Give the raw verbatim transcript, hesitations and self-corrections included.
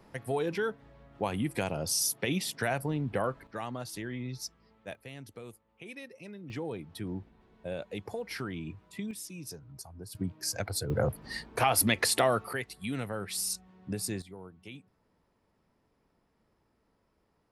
Trek Voyager? Why, you've got a space-traveling dark drama series that fans both hated and enjoyed to uh, a paltry two seasons on this week's episode of Cosmic Star Crit Universe. This is your gate